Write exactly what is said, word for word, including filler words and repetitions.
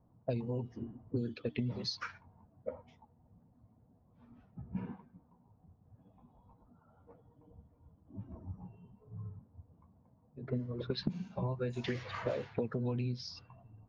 I hope you are getting this. You can also see how vegetables by photo bodies